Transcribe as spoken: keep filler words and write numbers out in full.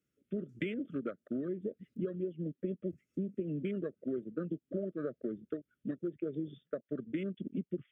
por dentro da coisa e, ao mesmo tempo, entendendo a coisa, dando conta da coisa. Então, uma coisa que às vezes está por dentro e por